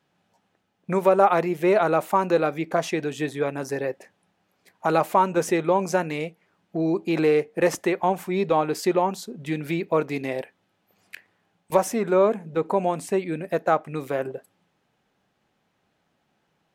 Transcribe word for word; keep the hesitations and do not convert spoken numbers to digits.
Nous voilà arrivés à la fin de la vie cachée de Jésus à Nazareth, à la fin de ces longues années où il est resté enfoui dans le silence d'une vie ordinaire. Voici l'heure de commencer une étape nouvelle.